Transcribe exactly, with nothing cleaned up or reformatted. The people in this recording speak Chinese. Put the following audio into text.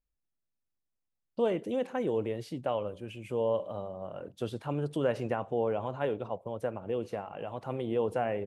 对，因为他有联系到了，就是说，呃，就是他们是住在新加坡，然后他有一个好朋友在马六甲，然后他们也有在